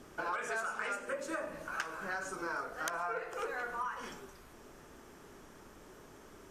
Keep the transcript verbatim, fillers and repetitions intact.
What is this, a heist picture? I'll pass them out. Uh,